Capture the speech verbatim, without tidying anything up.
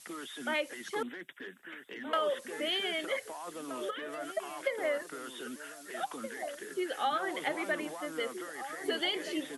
person like, is convicted. In most cases, a pardon was given after a person is convicted. She's all in everybody's business. So then she